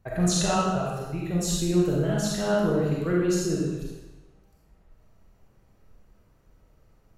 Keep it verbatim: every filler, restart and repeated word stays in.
Second scout after Beaconsfield and Ascot, where he previously lived.